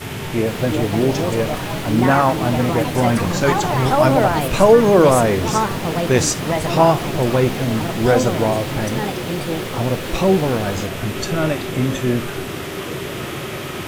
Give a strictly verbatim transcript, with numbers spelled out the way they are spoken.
here, plenty of water here, and now I'm going to get grinding. So it's, I want to pulverize this half-awakened reservoir of pain. I want to pulverize it and turn it into